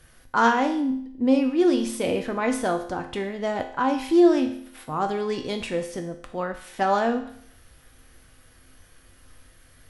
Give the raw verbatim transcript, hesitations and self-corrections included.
I may really say for myself, Doctor, that I feel a fatherly interest in the poor fellow.